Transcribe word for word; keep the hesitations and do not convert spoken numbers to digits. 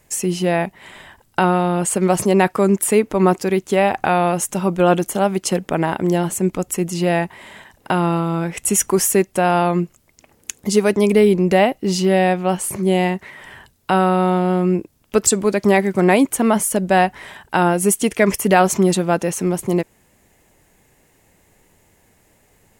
si, že uh, jsem vlastně na konci po maturitě uh, z toho byla docela vyčerpaná a měla jsem pocit, že uh, chci zkusit uh, život někde jinde, že vlastně uh, potřebuji tak nějak jako najít sama sebe a zjistit, kam chci dál směřovat. Já jsem vlastně ne...